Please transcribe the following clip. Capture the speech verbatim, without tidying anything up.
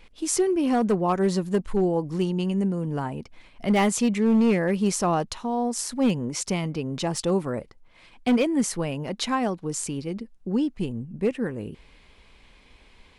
He soon beheld the waters of the pool gleaming in the moonlight, and as he drew near he saw a tall swing standing just over it, and in the swing a child was seated, weeping bitterly.